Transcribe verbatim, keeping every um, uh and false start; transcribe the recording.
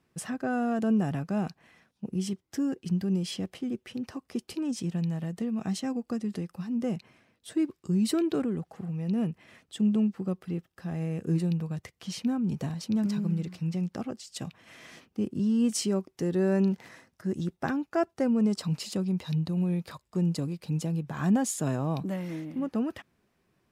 사가던 나라가 뭐 이집트, 인도네시아, 필리핀, 터키, 튀니지 이런 나라들, 뭐 아시아 국가들도 있고 한데 수입 의존도를 놓고 보면은 중동 북아프리카의 의존도가 특히 심합니다. 식량 자급률이 음. 굉장히 떨어지죠. 근데 이 지역들은 그 이 빵값 때문에 정치적인 변동을 겪은 적이 굉장히 많았어요. 네. 뭐 너무 다